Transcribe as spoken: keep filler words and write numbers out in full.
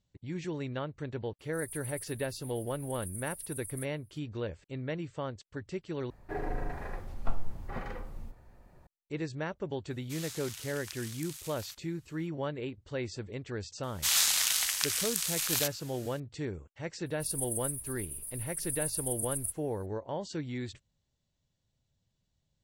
usually nonprintable character hexadecimal one one mapped to the command key glyph in many fonts, particularly it is mappable to the Unicode character U plus two three one eight place of interest sign. The codes hexadecimal one two, hexadecimal one three, and hexadecimal one four were also used